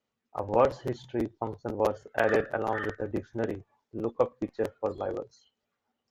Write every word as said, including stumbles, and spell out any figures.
A Words History function was added along with the dictionary lookup feature for Bibles.